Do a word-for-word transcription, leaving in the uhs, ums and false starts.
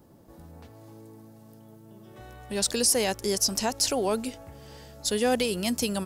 Och jag skulle säga att i ett sånt här tråg så gör det ingenting om